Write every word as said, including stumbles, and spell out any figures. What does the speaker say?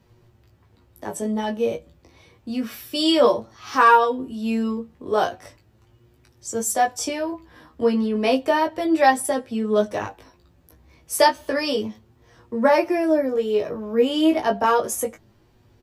That's a nugget. You feel how you look. So step two, when you make up and dress up, you look up. Step three, regularly read about success.